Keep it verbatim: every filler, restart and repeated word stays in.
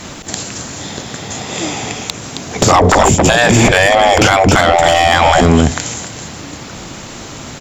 Запусти фильм «Джентльмены».